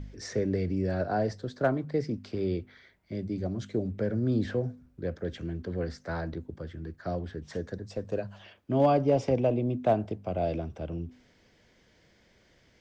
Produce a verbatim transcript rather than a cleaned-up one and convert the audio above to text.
celeridad a estos trámites y que eh, digamos que un permiso de aprovechamiento forestal, de ocupación de cauce, etcétera, etcétera, no vaya a ser la limitante para adelantar un